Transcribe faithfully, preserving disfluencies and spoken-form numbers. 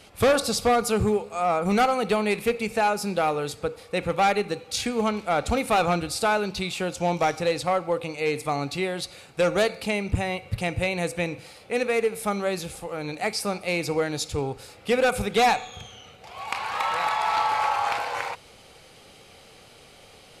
First, a sponsor who, uh, who not only donated fifty thousand dollars, but they provided the twenty-five hundred styling t-shirts worn by today's hardworking AIDS volunteers. Their Red campaign, campaign has been an innovative fundraiser for, and an excellent AIDS awareness tool. Give it up for The Gap.